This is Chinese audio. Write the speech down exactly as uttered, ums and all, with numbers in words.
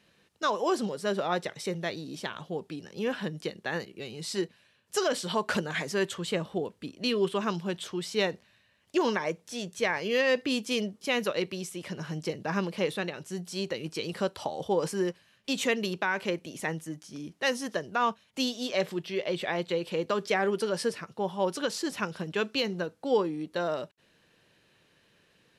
那我为什么这时候要讲现代意义下的货币呢？因为很简单的原因是这个时候可能还是会出现货币，例如说他们会出现用来计价，因为毕竟现在走 A B C 可能很简单，他们可以算两只鸡等于减一颗头，或者是一圈篱笆可以抵三只鸡。但是等到 D E F G H I J K 都加入这个市场过后，这个市场可能就变得过于的